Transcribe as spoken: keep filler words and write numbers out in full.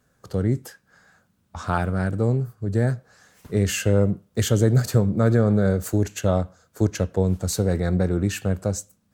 doktorit a Harvardon, ugye, és, és az egy nagyon, nagyon furcsa, furcsa pont a szövegen belül is, mert azt